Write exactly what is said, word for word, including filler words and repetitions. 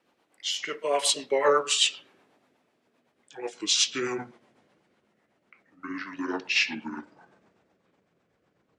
Strip off some barbs off the stem. Measure that so that